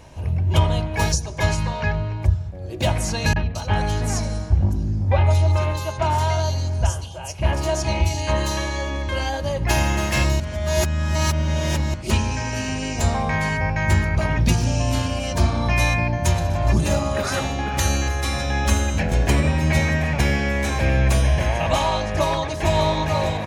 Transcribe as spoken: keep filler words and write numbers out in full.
Non è questo posto, le piazze e i palazzi, quello che manca fa la distanza, casalini nelle strade. Io, bambino, curioso, travolto di fuoco.